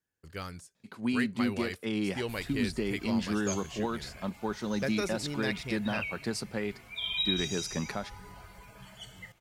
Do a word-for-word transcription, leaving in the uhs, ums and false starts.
guns, we rape do my get wife, a steal my Tuesday kids, injury report. Unfortunately, D. Eskridge did not participate due to his concussion.